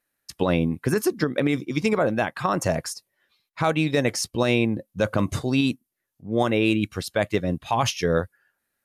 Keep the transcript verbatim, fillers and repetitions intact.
explain, because it's a, I mean, if, if you think about it in that context, how do you then explain the complete one eighty perspective and posture